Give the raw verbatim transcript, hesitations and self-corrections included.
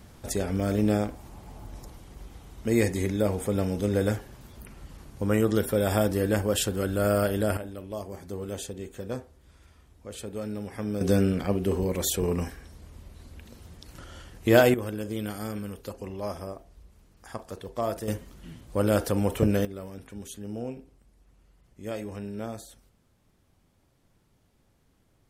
أعمالنا من يهده الله فلا مضل له ومن يضلل فلا هادي له وأشهد أن لا إله إلا الله وحده لا شريك له وأشهد أن محمدا عبده ورسوله. يا أيها الذين آمنوا اتقوا الله حق تقاته ولا تموتن إلا وأنتم مسلمون. يا أيها الناس